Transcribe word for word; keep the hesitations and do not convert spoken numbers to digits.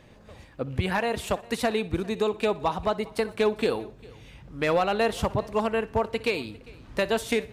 বিহারের শক্তিশালী বিরোধী দলকেও বাহবা দিচ্ছেন কেউ কেউ। মেওয়ালালের শপথ গ্রহণের পর থেকেই তেজস্বীর